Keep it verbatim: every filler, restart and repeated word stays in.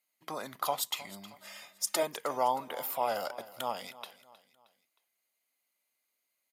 People in costume stand around a fire at night.